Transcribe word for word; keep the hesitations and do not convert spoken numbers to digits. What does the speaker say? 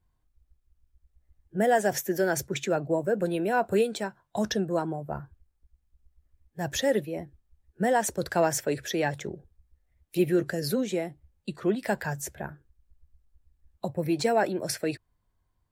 Mela zawstydzona spuściła głowę, bo nie miała pojęcia, o czym była mowa. Na przerwie Mela spotkała swoich przyjaciół, wiewiórkę Zuzię i królika Kacpra. Opowiedziała im o swoich